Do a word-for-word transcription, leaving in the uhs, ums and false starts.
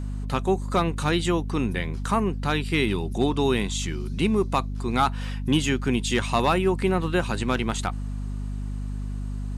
多国間海上訓練環太平洋合同演習リムパックがにじゅうくにちハワイ沖などで始まりました。